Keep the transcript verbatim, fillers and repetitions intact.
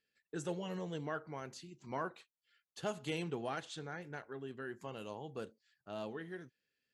is the one and only Mark Monteith. Mark, tough game to watch tonight. Not really very fun at all, but uh, we're here to